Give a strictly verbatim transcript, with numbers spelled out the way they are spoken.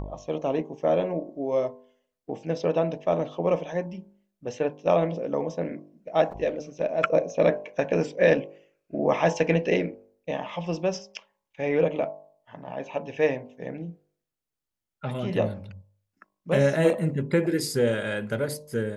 اثرت عليك وفعلا و... وفي نفس الوقت عندك فعلا خبره في الحاجات دي. بس مثلا لو مثلا قعدت يعني مثلا اسالك كذا سؤال وحاسك ان انت ايه يعني حافظ بس، فهيقول لك لا انا عايز حد فاهم، فاهمني؟ اه اكيد يعني. تمام. بس ف آه، انت بتدرس، آه، درست